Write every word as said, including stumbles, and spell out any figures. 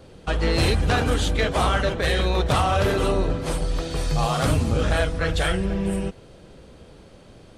आज एक धनुष के बाण पे उतार लो, आरंभ है प्रचंड।